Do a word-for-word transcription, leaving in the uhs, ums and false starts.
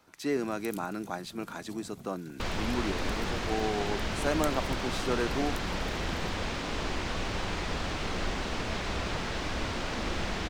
국제 음악에 많은 관심을 가지고 있었던 인물이에요. 그래서 뭐 사이먼 앤 가펑클 시절에도